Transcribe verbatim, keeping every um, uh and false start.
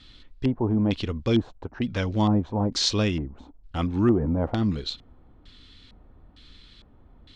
People who make it a boast to treat their wives like slaves and ruin their families.